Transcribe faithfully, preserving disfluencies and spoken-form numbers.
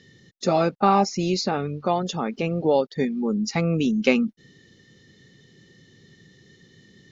在巴士上剛才經過屯門青年徑